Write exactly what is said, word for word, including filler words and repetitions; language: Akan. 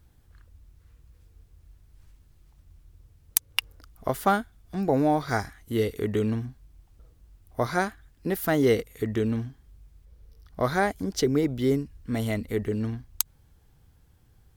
Ɔfa mbɔ hɔn ɔha yɛ aduonum. Ɔha ne fa yɛ aduonum. Ɔha nkyɛmu ebien ma hɛn aduonum.